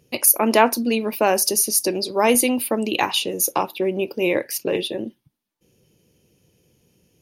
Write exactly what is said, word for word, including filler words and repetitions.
Unix undoubtedly refers to systems rising from the ashes after a nuclear explosion.